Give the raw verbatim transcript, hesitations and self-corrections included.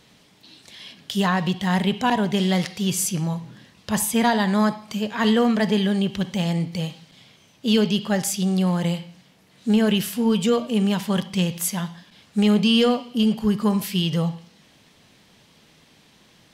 Chi abita al riparo dell'Altissimo passerà la notte all'ombra dell'Onnipotente. Io dico al Signore, mio rifugio e mia fortezza, mio Dio in cui confido.